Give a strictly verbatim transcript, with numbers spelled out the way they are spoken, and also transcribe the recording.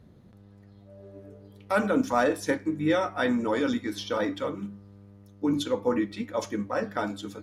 Andernfalls hätten wir ein neuerliches Scheitern unserer Politik auf dem Balkan zu verzeichnen.